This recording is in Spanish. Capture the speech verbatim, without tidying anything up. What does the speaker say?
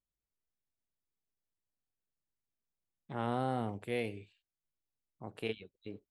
Ah, ok. Ok, ok.